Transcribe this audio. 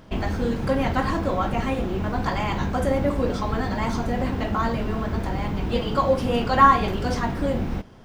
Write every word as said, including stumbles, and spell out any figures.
แต่คือก็เนี่ยก็ถ้าเกิดว่าแกให้อย่างนี้มาตั้งแต่แรกอ่ะก็จะได้ไปคุยกับเขามาตั้งแต่แรกเขาจะได้ไปทำกันบ้านเลเวลมาตั้งแต่แรกเนี่ยอย่างนี้ก็โอเคก็ได้อย่างนี้ก็ชัดขึ้น